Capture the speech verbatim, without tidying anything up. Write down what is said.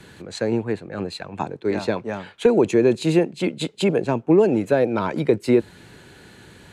什么声音会什么样的想法的对象。Yeah, yeah. 所以我觉得基基基基本上，不论你在哪一个阶。